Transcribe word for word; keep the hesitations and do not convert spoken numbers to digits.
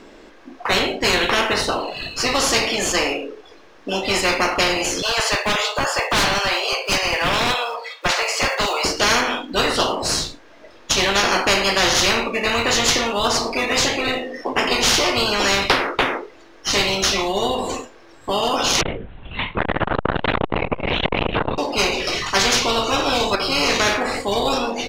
O pé inteiro, tá, pessoal? Se você quiser, não quiser com a pelezinha, você pode estar separando aí, peneirando, mas tem que ser dois, tá? Dois ovos. Tirando a pelinha da gema, porque tem muita gente que não gosta, porque deixa aquele, aquele cheirinho, né? Cheirinho de ovo, forte. Por quê? A gente colocando o ovo aqui, vai pro forno,